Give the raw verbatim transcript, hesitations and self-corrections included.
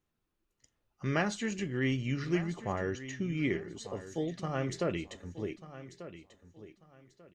A master's degree usually requires two years of full-time study to complete.